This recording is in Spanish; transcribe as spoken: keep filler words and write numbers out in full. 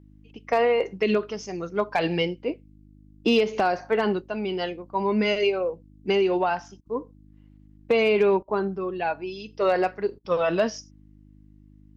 crítica de, de lo que hacemos localmente y estaba esperando también algo como medio, medio básico, pero cuando la vi, toda la, pro- todas las